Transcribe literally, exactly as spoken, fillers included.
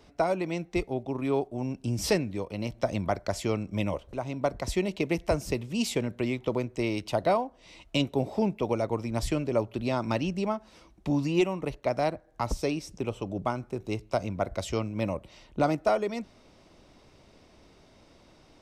Lamentablemente ocurrió un incendio en esta embarcación menor. Las embarcaciones que prestan servicio en el proyecto Puente Chacao, en conjunto con la coordinación de la autoridad marítima, pudieron rescatar a seis de los ocupantes de esta embarcación menor. Lamentablemente